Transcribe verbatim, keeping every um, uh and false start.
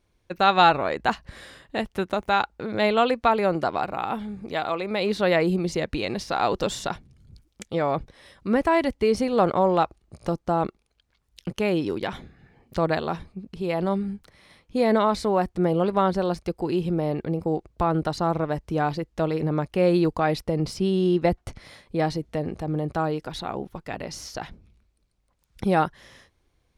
tavaroita. Että tota, meillä oli paljon tavaraa ja olimme isoja ihmisiä pienessä autossa. Joo. Me taidettiin silloin olla tota, keijuja. Todella hieno, hieno asu, että meillä oli vaan sellaiset joku ihmeen niin kuin pantasarvet ja sitten oli nämä keijukaisten siivet ja sitten tämmöinen taikasauva kädessä. Ja